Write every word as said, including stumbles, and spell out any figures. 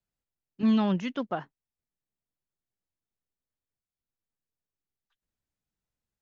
Non, du tout pas.